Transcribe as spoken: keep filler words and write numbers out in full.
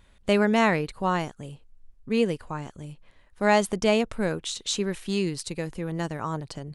They were married quietly, really quietly, for as the day approached she refused to go through another Oniton.